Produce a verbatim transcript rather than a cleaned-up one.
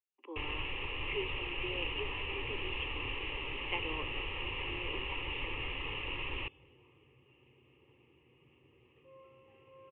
보아 그 존귀의 영광을 돌리시고 따로 높은 산에 올라가셨다.